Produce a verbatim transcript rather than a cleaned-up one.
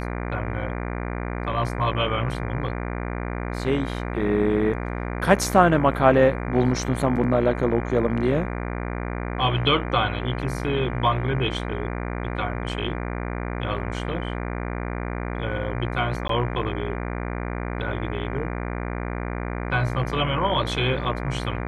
Sen de sana aslında haber vermiştim bunu da. Şey, ee, kaç tane makale bulmuştun sen bununla alakalı okuyalım diye? Abi dört tane. İkisi Bangladeş'te bir tane şey yazmışlar. Ee, bir tanesi Avrupa'da bir dergideydi. Bir tanesini hatırlamıyorum ama şeye atmıştım.